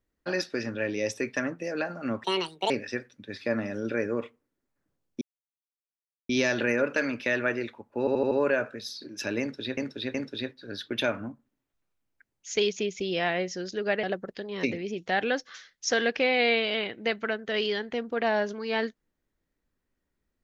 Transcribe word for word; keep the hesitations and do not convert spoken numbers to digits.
pues en realidad estrictamente hablando no quedan ahí, ¿cierto? Entonces quedan ahí alrededor. Y, y alrededor también queda el Valle del Cocora, pues el Salento, ¿cierto? ¿Cierto? ¿Cierto? ¿Has escuchado, no? Sí, sí, sí, a esos lugares la oportunidad de Sí. visitarlos, solo que de pronto he ido en temporadas muy altas